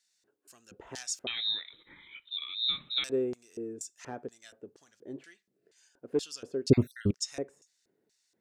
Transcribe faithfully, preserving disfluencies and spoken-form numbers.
from the past five years. Is happening at the point of entry. Officials are searching through text